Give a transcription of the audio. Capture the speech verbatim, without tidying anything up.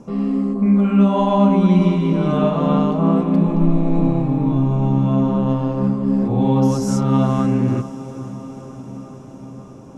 Gloria tua, Hosanna.